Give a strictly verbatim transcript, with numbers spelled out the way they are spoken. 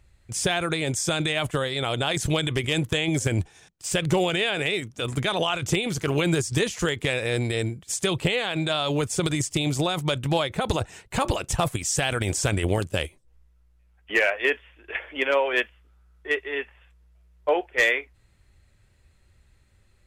Saturday and Sunday after a you know nice win to begin things, and said going in, hey, got a lot of teams that can win this district and and still can uh, with some of these teams left. But boy, a couple of couple of toughies Saturday and Sunday, weren't they? Yeah, it's you know it's it, it's okay.